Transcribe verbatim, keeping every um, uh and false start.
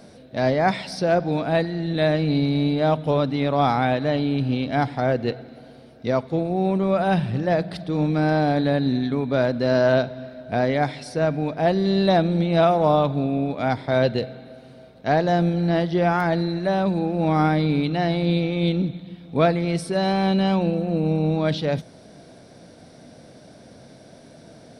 أيحسب أن لن يقدر عليه أحد يقول أهلكت مالا لبدا أيحسب أن لم يره أحد ألم نجعل له عينين ولسانا وشفتين